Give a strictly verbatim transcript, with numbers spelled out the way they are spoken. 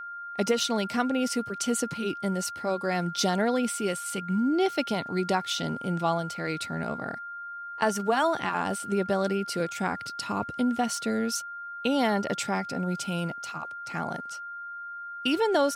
Additionally, companies who participate in this program generally see a significant reduction in voluntary turnover, as well as the ability to attract top investors and attract and retain top talent. Even those